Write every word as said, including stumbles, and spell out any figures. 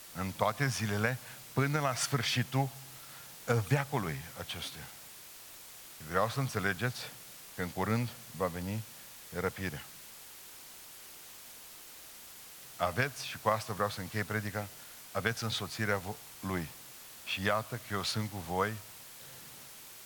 în toate zilele, până la sfârșitul veacului acestuia. Vreau să înțelegeți că în curând va veni răpirea. Aveți, și cu asta vreau să închei predica, aveți însoțirea Lui. Și iată că eu sunt cu voi